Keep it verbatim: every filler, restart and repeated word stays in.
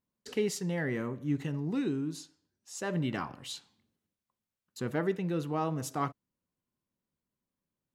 case scenario, you can lose seventy dollars. So if everything goes well and the stock